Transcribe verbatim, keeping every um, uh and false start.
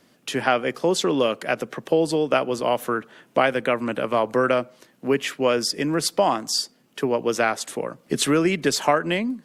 to have a closer look at the proposal that was offered by the government of Alberta, which was in response to what was asked for. It's really disheartening